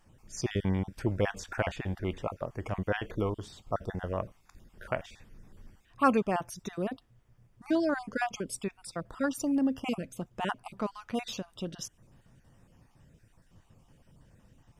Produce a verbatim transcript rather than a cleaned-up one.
seeing two beds crash into each other. They come very close, but they never crash. How do bats do it? Mueller and graduate students are parsing the mechanics of bat echolocation to dis-